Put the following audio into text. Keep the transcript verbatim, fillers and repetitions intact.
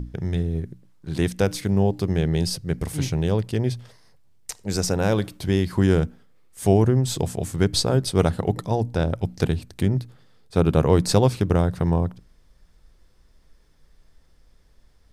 met leeftijdsgenoten, met mensen met professionele kennis. Dus dat zijn eigenlijk twee goede forums of, of websites waar je ook altijd op terecht kunt. Zou je daar ooit zelf gebruik van maken?